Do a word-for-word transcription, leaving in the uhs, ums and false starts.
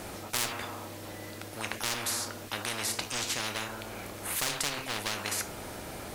up with arms against each other, fighting over this